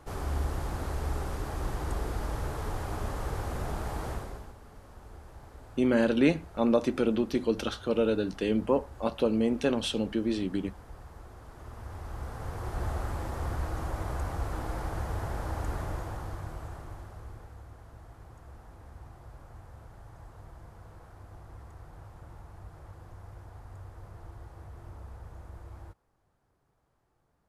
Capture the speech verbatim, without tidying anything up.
I merli, andati perduti col trascorrere del tempo, attualmente non sono più visibili.